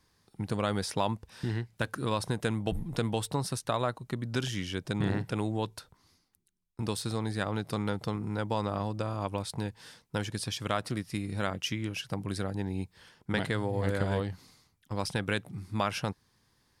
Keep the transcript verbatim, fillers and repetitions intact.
my to vravíme slump, mm-hmm. tak vlastne ten, ten Boston sa stále ako keby drží, že ten, mm-hmm. ten úvod do sezóny zjavne to, ne, to nebola náhoda a vlastne najvyššie, keď sa ešte vrátili tí hráči, že tam boli zranení McAvoy a vlastne Brad Marchand